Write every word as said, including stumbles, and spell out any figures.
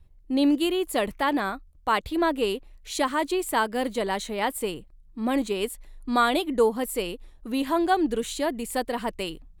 निमगिरी चढताना पाठीमागे शहाजी सागर जलाशयाचे म्हणजेच माणिकडोहचे विहंगम दृश्य दिसत राहते.